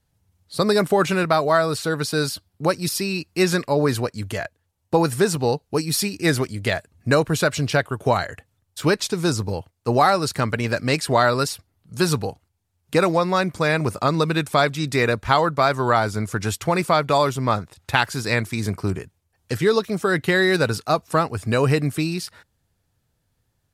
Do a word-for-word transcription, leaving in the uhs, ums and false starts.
Something unfortunate about wireless services, what you see isn't always what you get. But with Visible, what you see is what you get. No perception check required. Switch to Visible, the wireless company that makes wireless visible. Get a one-line plan with unlimited five G data powered by Verizon for just twenty-five dollars a month, taxes and fees included. If you're looking for a carrier that is upfront with no hidden fees,